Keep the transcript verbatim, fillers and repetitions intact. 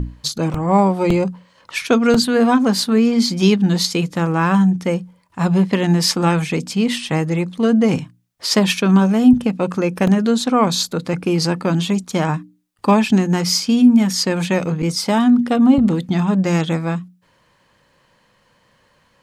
здоровою, щоб розвивала свої здібності й таланти, аби принесла в житті щедрі плоди. Все, що маленьке, покликане до зросту, такий закон життя. Кожне насіння – це вже обіцянка майбутнього дерева.